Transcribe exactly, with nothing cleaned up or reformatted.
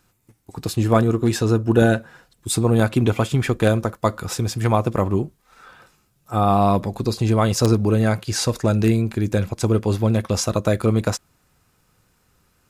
pokud to snižování úrokových sazeb bude způsobeno nějakým deflačním šokem, tak pak si myslím, že máte pravdu. A pokud to snižování sazeb bude nějaký soft landing, kdy ta inflace bude pozvolně klesat a ta ekonomika